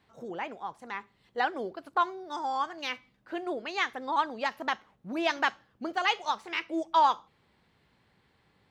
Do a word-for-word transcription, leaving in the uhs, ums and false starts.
ขู่ไล่หนูออกใช่ไหมแล้วหนูก็จะต้องง้อมันไงคือหนูไม่อยากจะง้อหนูอยากจะแบบเวียงแบบมึงจะไล่กูออกใช่ไหมกูออก